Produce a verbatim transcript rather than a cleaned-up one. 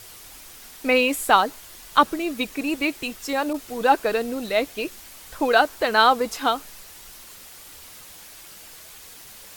ਮੈਂ ਇਸ ਸਾਲ ਆਪਣੀ ਵਿਕਰੀ ਦੇ ਟੀਚਿਆਂ ਨੂੰ ਪੂਰਾ ਕਰਨ ਨੂੰ ਲੈ ਕੇ ਥੋੜ੍ਹਾ ਤਣਾਅ ਵਿੱਚ ਹਾਂ।